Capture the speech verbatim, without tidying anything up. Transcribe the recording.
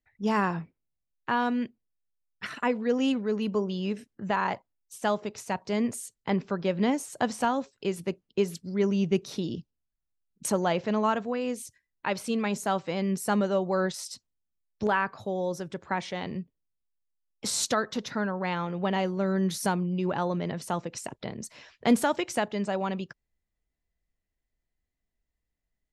Yeah. Um, I really, really believe that self-acceptance and forgiveness of self is the is really the key to life in a lot of ways. I've seen myself in some of the worst black holes of depression start to turn around when I learned some new element of self-acceptance. And self-acceptance, I want to be